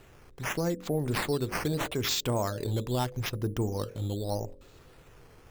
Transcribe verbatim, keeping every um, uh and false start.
This light formed a sort of sinister star in the blackness of the door and the wall.